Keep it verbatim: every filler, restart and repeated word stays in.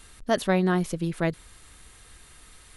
That's very nice of you, Fred.